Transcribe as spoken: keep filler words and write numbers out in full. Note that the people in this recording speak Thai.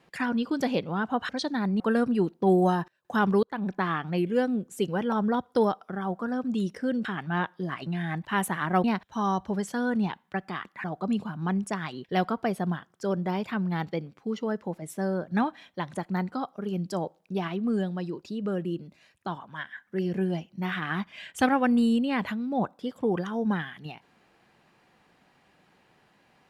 คราวนี้คุณจะเห็นว่าพอเพราะฉะนั้นนี่ก็เริ่มอยู่ตัวความรู้ต่างๆในเรื่องสิ่งแวดล้อมรอบตัวเราก็เริ่มดีขึ้นผ่านมาหลายงานภาษาเราเนี่ยพอ Professor เนี่ยประกาศเราก็มีความมั่นใจแล้วก็ไปสมัครจนได้ทำงานเป็นผู้ช่วย Professor เนาะหลังจากนั้นก็เรียนจบย้ายเมืองมาอยู่ที่เบอร์ลินต่อมาเรื่อยๆนะคะสำหรับวันนี้เนี่ยทั้งหมดที่ครูเล่ามาเนี่ย